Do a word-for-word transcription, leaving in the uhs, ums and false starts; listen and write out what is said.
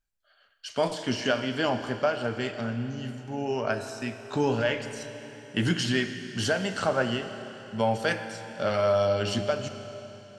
Je pense que je suis arrivé en prépa, j'avais un niveau assez correct. Et vu que je l'ai jamais travaillé, ben en fait, euh, j'ai pas dû